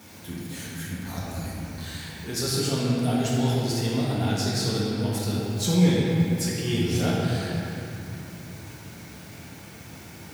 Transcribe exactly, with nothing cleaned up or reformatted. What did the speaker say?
natürlich für die Partnerin. Jetzt hast du schon angesprochen, das Thema Analsex soll auf der Zunge zergehen. Ja?